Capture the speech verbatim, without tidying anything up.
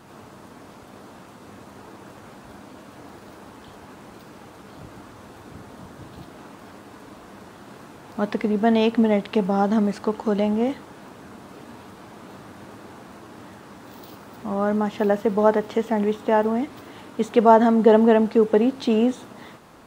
और तकरीबन एक मिनट के बाद हम इसको खोलेंगे और माशाल्लाह से बहुत अच्छे सैंडविच तैयार हुए हैं। इसके बाद हम गरम गरम के ऊपर ही चीज़